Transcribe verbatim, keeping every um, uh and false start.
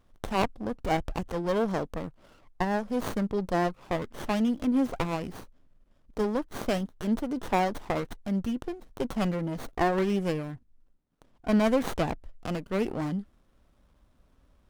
Top looked up at the little helper, all his simple dog heart shining in his eyes. The look sank into the child's heart and deepened the tenderness already there. Another step, and a great one.